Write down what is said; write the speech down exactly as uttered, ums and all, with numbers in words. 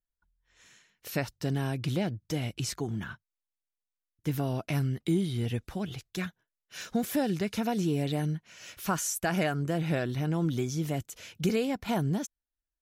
Fötterna glödde i skorna. Det var en yr polka. Hon följde kavaljeren. Fasta händer höll henne om livet, grep henne